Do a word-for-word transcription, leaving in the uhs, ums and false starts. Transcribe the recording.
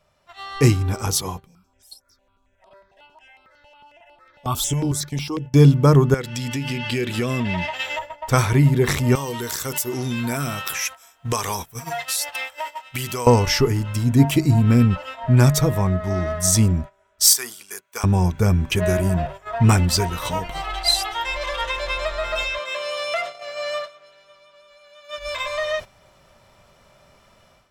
عین عذاب است. افسوس که شد دلبر و در دیده گریان، تحریر خیال خط او نقش برآب است. بیدار شو ای دیده که ایمن نتوان بود زین سیل دمادم که در این منزل خواب است.